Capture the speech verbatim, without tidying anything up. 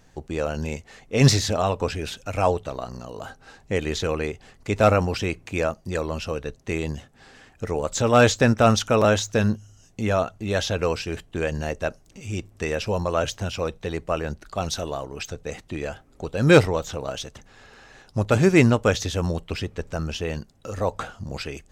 niin ensin se alkoi siis rautalangalla, eli se oli kitaramusiikkia, jolloin soitettiin ruotsalaisten, tanskalaisten ja, ja Shadows-yhtyen näitä hittejä. Suomalaisethan soitteli paljon kansanlauluista tehtyjä, kuten myös ruotsalaiset. Mutta hyvin nopeasti se muuttui sitten tämmöiseen rock-musiikkiin.